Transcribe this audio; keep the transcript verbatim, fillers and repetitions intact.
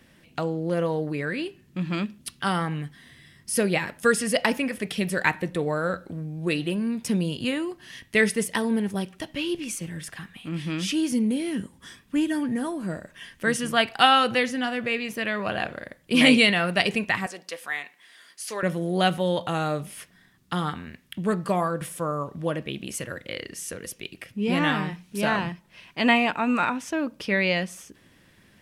a little weary. Mm-hmm. Um, so yeah, versus I think if the kids are at the door waiting to meet you, there's this element of like, the babysitter's coming. Mm-hmm. She's new. We don't know her. Versus mm-hmm. like, oh, there's another babysitter, whatever. Right. You know, that I think that has a different sort of level of um, regard for what a babysitter is, so to speak. Yeah, you know? Yeah. So. And I, I'm also curious,